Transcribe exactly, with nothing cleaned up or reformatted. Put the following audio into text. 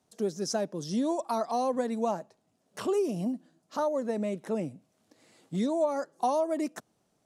to his disciples, you are already what? Clean. How were they made clean? You are already clean